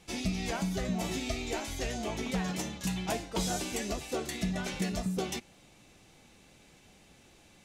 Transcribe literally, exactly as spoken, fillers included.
Día se movía, se movían. Hay cosas que no se olvidan, que no se olvidan.